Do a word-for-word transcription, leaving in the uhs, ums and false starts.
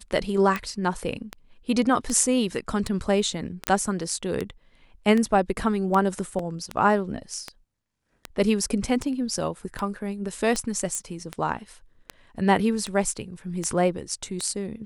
that he lacked nothing. He did not perceive that contemplation, thus understood, ends by becoming one of the forms of idleness, that he was contenting himself with conquering the first necessities of life, and that he was resting from his labours too soon.